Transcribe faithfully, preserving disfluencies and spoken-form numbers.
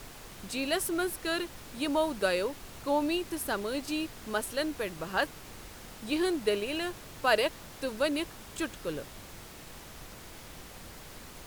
جیلس منٛز کٔر یِمو دۄیو قومی تہٕ سمٲجی مسلن پٮ۪ٹھ بحث، یِہنٛد دٔلیٖلہٕ پریٚکھ تہٕ ؤنِکھ چُٹکُلہٕ۔